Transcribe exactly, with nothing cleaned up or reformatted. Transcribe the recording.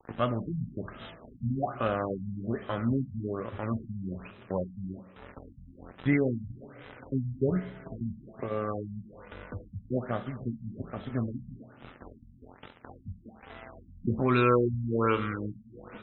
C'est pas monté, donc, il euh, un autre, un autre lien. Ouais. C'est euh, euh, bon, c'est un truc, c'est un truc, c'est pour le, euh,